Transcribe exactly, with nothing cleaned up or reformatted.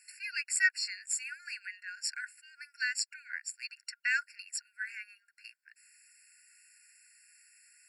Few exceptions, the only windows are folding glass doors leading to balconies overhanging the pavement.